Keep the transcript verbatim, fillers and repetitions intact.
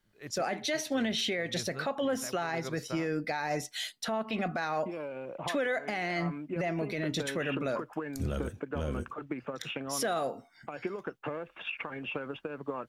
It's, so I just want to share just a couple of slides with you guys talking about yeah, Twitter, and um, yeah, then we'll get into Twitter Blue. Quick wins that the government could be focusing on. So, uh, if you look at Perth's train service, they've got